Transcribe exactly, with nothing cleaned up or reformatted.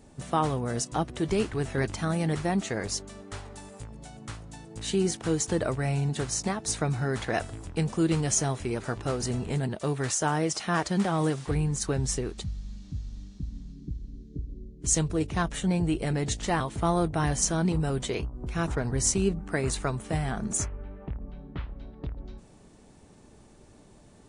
followers up to date with her Italian adventures. She's posted a range of snaps from her trip, including a selfie of her posing in an oversized hat and olive green swimsuit. Simply captioning the image "Ciao" followed by a sun emoji, Catherine received praise from fans.